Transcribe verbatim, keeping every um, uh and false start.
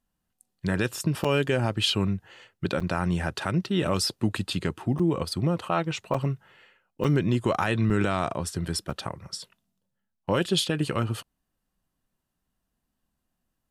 In der letzten Folge habe ich schon mit Andani Hatanti aus Bukit Tigapulu auf Sumatra gesprochen und mit Nico Eidenmüller aus dem Wisper Taunus. Heute stelle ich eure Fragen.